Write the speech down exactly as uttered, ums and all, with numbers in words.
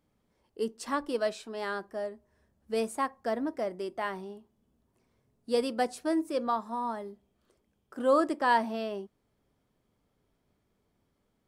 इच्छा के वश में आकर वैसा कर्म कर देता है। यदि बचपन से माहौल क्रोध का है